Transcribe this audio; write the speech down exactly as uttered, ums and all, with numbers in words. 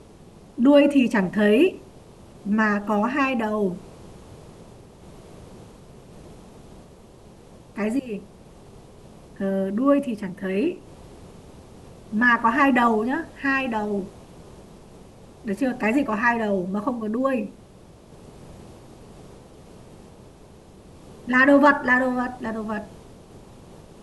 Đuôi thì chẳng thấy mà có hai đầu. Cái gì? Ờ, đuôi thì chẳng thấy mà có hai đầu nhá, hai đầu. Được chưa? Cái gì có hai đầu mà không có đuôi? Là đồ vật, là đồ vật, là đồ vật.